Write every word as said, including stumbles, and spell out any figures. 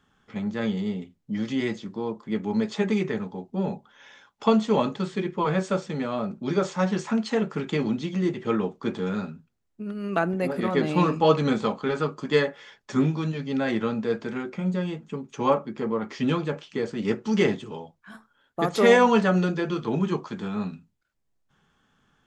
굉장히 유리해지고 그게 몸에 체득이 되는 거고 펀치 원, 투, 쓰리, 포 했었으면 우리가 사실 상체를 그렇게 움직일 일이 별로 없거든. 음, 맞네, 이렇게 손을 그러네. 뻗으면서 그래서 그게 등 근육이나 이런 데들을 굉장히 좀 조합 이렇게 뭐라 균형 잡히게 해서 예쁘게 해줘. 그 맞아. 체형을 잡는데도 너무 좋거든.